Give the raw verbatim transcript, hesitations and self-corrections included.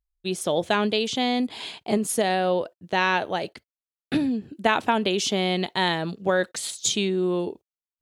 Soul Foundation. And so that like that foundation um, works to